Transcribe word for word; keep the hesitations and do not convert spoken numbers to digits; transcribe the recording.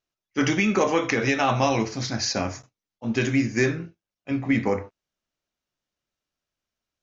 Rydw i'n gorfod gyrru'n aml wythnos nesaf, ond dydw i ddim yn gwybod